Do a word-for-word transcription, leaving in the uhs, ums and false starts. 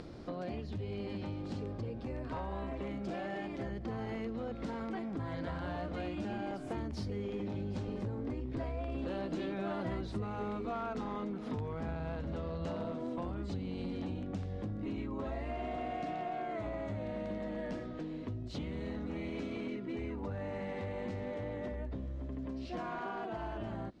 Always wish you'd take your heart and that the day would come when I wake up and see the girl whose love I longed for had no love for me. Beware, Jimmy, beware.